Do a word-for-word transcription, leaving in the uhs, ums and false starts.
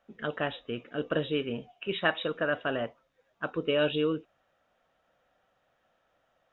El càstig, el presidi, qui sap si el cadafalet. Apoteosi última.